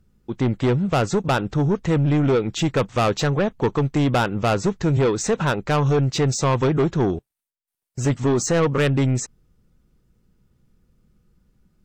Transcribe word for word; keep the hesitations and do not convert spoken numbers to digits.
tìm kiếm và giúp bạn thu hút thêm lưu lượng truy cập vào trang web của công ty bạn và giúp thương hiệu xếp hạng cao hơn trên so với đối thủ. Dịch vụ ét e o Branding.